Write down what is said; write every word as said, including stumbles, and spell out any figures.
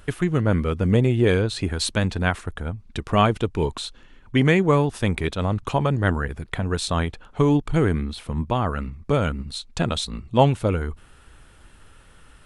If we remember the many years he has spent in Africa, deprived of books, we may well think it an uncommon memory that can recite whole poems from Byron, Burns, Tennyson, Longfellow,